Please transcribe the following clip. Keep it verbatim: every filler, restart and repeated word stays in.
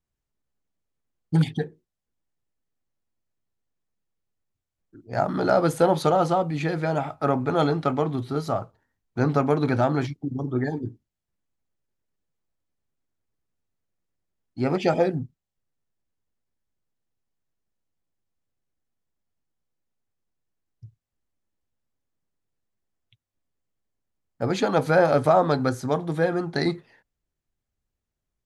محت- يا عم لا، بس انا بصراحه صاحبي شايف يعني حق ربنا الانتر برضو تصعد. الانتر برضو كانت عامله شغل برضو جامد. يا باشا حلو. يا باشا انا فا- فاهمك، بس برضو فاهم انت ايه.